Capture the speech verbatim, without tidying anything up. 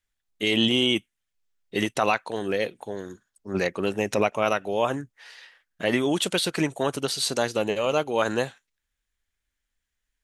Ele, ele tá lá com, Le, com o Legolas, né? Ele tá lá com o Aragorn. Aí ele, a última pessoa que ele encontra da Sociedade do Anel é o Aragorn, né?